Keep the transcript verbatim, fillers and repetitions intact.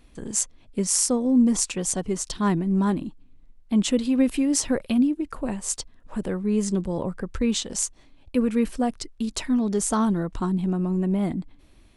is sole mistress of his time and money, and should he refuse her any request, whether reasonable or capricious, it would reflect eternal dishonor upon him among the men,